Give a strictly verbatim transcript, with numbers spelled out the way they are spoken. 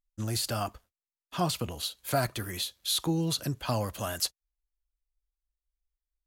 stop. Hospitals, factories, schools, and power plants